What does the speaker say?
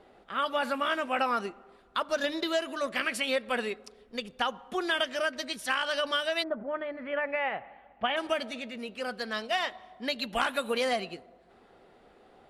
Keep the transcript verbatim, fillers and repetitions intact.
ஆபாசமான படம் அது. அப்போ ரெண்டு பேருக்குள்ள ஒரு கனெக்ஷன் ஏற்படுது. இன்னைக்கு தப்பு நடக்கிறதுக்கு சாதகமாகவே இந்த போனை என்ன செய்யறாங்க, பயன்படுத்திக்கிட்டு நிக்கிறத நாங்க இன்னைக்கு பார்க்கக்கூடியதா இருக்குது.